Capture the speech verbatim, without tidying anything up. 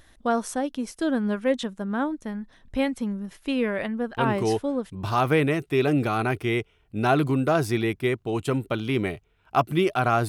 While Psyche stood on the ridge of the mountain, panting with fear and with eyes full of भावे ने तेलंगाना के नालगुंडा ज़िले के पोचमपल्ली में अपनी अराज़ी